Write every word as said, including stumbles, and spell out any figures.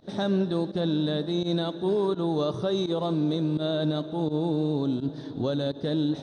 الحمد كالذي نقول وخيرا مما نقول ولك الحمد